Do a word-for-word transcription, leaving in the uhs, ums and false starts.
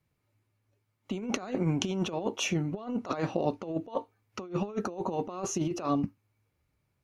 點解唔見左荃灣大河道北對開嗰個巴士站